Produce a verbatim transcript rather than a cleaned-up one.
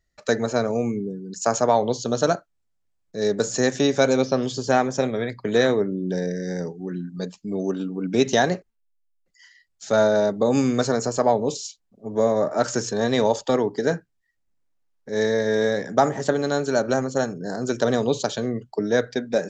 محتاج مثلا اقوم من الساعه سبعة ونص مثلا. آه، بس هي في فرق مثلا نص ساعه مثلا ما بين الكليه وال والمد... وال... والبيت يعني. فبقوم مثلا الساعه سبعة ونص، اغسل سناني وافطر وكده. آه، بعمل حساب ان انا انزل قبلها، مثلا انزل تمانية ونص عشان الكليه بتبدا